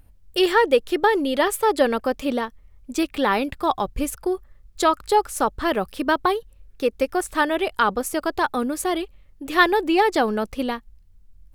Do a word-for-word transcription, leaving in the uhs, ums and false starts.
ଏହା ଦେଖିବା ନିରାଶାଜନକ ଥିଲା ଯେ କ୍ଲାଏଣ୍ଟଙ୍କ ଅଫିସକୁ ଚକ୍‌ଚକ୍ ସଫା ରଖିବା ପାଇଁ କେତେକ ସ୍ଥାନରେ ଆବଶ୍ୟକତା ଅନୁସାରେ ଧ୍ୟାନ ଦିଆଯାଉନଥିଲା।